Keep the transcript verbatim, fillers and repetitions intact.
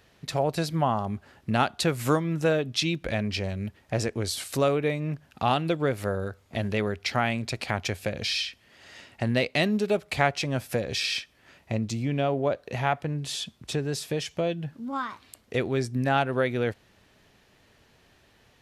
He told his mom not to vroom the Jeep engine as it was floating on the river and they were trying to catch a fish. And they ended up catching a fish. And do you know what happened to this fish, Bud? What? It was not a regular